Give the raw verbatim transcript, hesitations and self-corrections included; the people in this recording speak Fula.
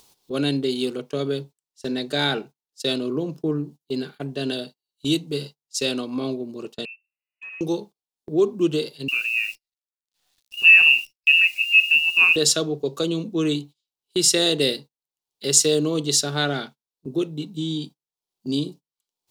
wonande yelotoɓe Senegal seno lumpol ina addana yiɗɓe seno mangu Mauritania ngo woɗɗude e sabu ko kañum ɓuri hiseede e senoji Sahara goɗɗi ɗi ni